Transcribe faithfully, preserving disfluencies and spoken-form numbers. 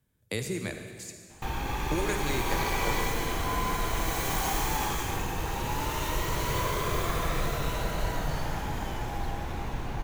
Esimerkiksi uudet liikennemuodot.